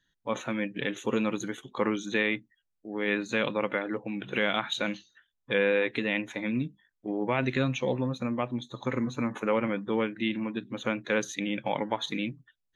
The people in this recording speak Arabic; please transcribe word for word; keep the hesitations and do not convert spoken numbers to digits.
وأفهم الفورينرز بيفكروا إزاي، وإزاي أقدر أبيع لهم بطريقة أحسن. آه كده يعني فاهمني. وبعد كده إن شاء الله مثلا بعد ما أستقر مثلا في دولة من الدول دي لمدة مثلا ثلاث سنين أو أربع سنين،